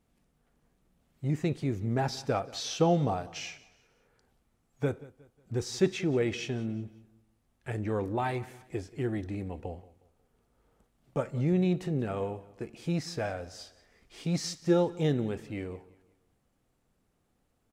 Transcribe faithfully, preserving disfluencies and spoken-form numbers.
You think you've messed up so much that the situation and your life is irredeemable. But you need to know that he says he's still in with you.